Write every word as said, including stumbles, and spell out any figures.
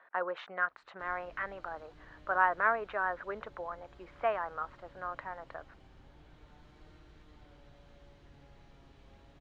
I wish not to marry anybody, but I'll marry Giles Winterbourne if you say I must as an alternative.